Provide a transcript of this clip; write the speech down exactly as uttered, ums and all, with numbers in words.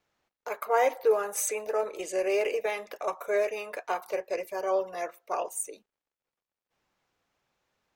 Acquired Duane syndrome is a rare event occurring after peripheral nerve palsy.